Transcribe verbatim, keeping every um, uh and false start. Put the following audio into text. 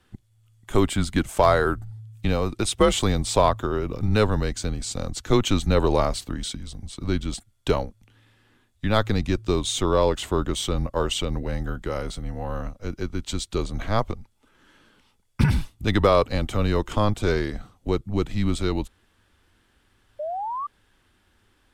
coaches get fired, you know, especially in soccer. It never makes any sense. Coaches never last three seasons. They just don't. You're not going to get those Sir Alex Ferguson, Arsene Wenger guys anymore. It, it, it just doesn't happen. Think about Antonio Conte, what, what he was able to